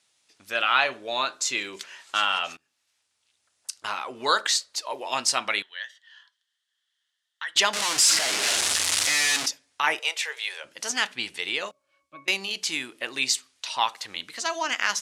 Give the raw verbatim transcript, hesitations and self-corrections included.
that I want to um, uh, work on somebody with, I jump on site and I interview them. It doesn't have to be video, but they need to at least talk to me because I want to ask